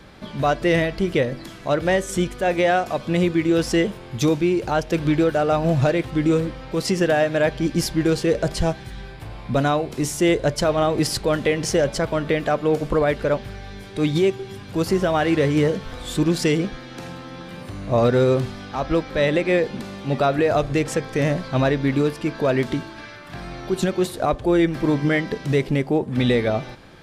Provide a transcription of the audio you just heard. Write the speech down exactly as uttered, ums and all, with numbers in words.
बातें हैं, ठीक है। और मैं सीखता गया अपने ही वीडियो से, जो भी आज तक वीडियो डाला हूँ हर एक वीडियो कोशिश रहा है मेरा कि इस वीडियो से अच्छा बनाऊँ, इससे अच्छा बनाऊँ, इस कंटेंट से अच्छा कंटेंट आप लोगों को प्रोवाइड कराऊँ। तो ये कोशिश हमारी रही है शुरू से ही। और आप लोग पहले के मुकाबले अब देख सकते हैं हमारी वीडियोज़ की क्वालिटी, कुछ न कुछ आपको इम्प्रूवमेंट देखने को मिलेगा।